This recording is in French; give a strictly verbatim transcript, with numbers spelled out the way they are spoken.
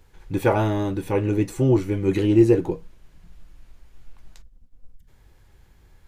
de faire, un, de faire une levée de fonds où je vais me griller les ailes, quoi.